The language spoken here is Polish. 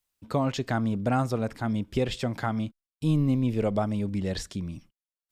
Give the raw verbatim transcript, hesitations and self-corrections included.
kolczykami, bransoletkami, pierścionkami i innymi wyrobami jubilerskimi.